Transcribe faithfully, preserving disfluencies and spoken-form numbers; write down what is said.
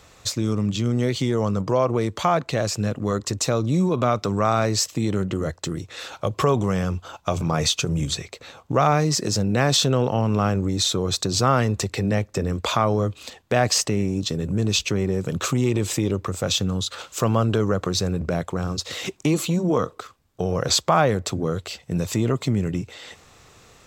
Leslie Odom Junior here on the Broadway Podcast Network to tell you about the Rise Theater Directory, a program of Maestro Music. Rise is a national online resource designed to connect and empower backstage and administrative and creative theater professionals from underrepresented backgrounds. If you work or aspire to work in the theater community,